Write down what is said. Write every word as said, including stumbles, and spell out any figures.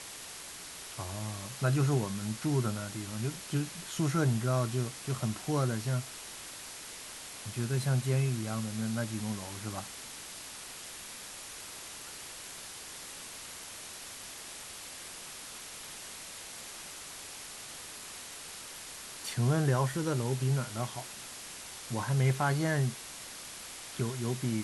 哦，那就是我们住的那地方，就就宿舍，你知道，就就很破的，像我觉得像监狱一样的那那几栋楼是吧？请问辽师的楼比哪儿的好？我还没发现有有比